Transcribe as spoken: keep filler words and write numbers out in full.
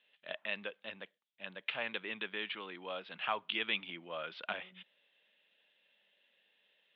and the, and the and the kind of individual he was and how giving he was. I